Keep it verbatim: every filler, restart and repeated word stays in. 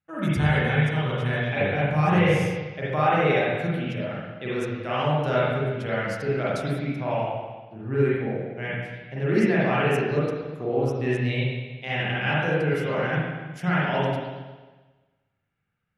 I'm already tired. Now you're talking about trash I, I bought cans. a I bought a, uh, cookie jar. It was a Donald Duck cookie jar. It stood about two feet tall. It was really cool, right? And the reason I bought it is it looked cool. It was Disney, and I'm at the thrift store, and I'm trying all the